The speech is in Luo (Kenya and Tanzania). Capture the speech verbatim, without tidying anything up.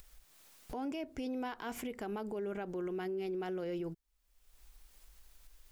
Onge piny ma Afrika ma golo rabolo mang'eny maloyo Uganda.